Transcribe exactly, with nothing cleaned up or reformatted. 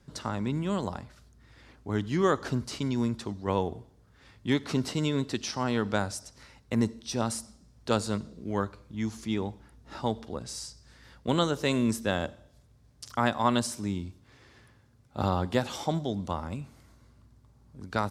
time in your life where you are continuing to row, you're continuing to try your best, and it just doesn't work. You feel helpless. One of the things that I honestly uh, get humbled by, God's